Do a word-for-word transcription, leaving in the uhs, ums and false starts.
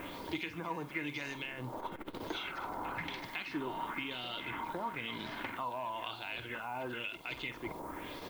because no one's gonna get it, man. Actually, the the, uh, the claw game. Oh, oh, I, I, I can't speak.